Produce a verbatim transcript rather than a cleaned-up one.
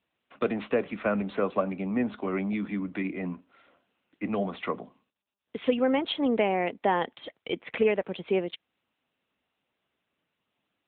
but instead he found himself landing in Minsk, where he knew he would be in enormous trouble. So you were mentioning there that it's clear that Protasevich